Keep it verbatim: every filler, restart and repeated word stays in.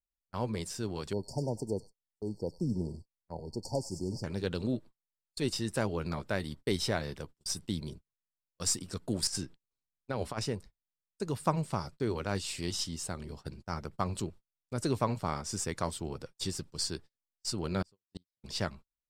然后每次我就看到这个这个地名、哦、我就开始联想那个人物，所以其实在我脑袋里背下来的不是地名，而是一个故事。那我发现这个方法对我在学习上有很大的帮助。那这个方法是谁告诉我的？其实不是，是我那时候想象